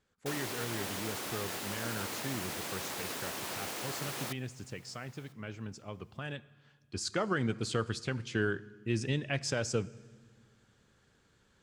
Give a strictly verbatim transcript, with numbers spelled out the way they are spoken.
Four years earlier, the U S probe Mariner two was the first spacecraft to pass close enough to Venus to take scientific measurements of the planet, discovering that the surface temperature is in excess of